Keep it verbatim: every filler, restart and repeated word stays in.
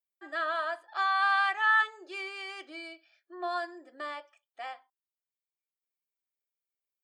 az aranygyűrű, mondd meg te.